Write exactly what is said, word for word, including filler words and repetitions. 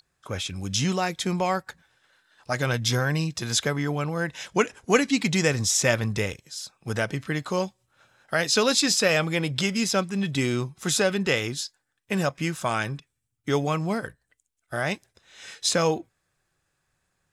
Question. Would you like to embark like on a journey to discover your one word? What, what if you could do that in seven days? Would that be pretty cool? All right. So let's just say I'm going to give you something to do for seven days and help you find your one word. All right. So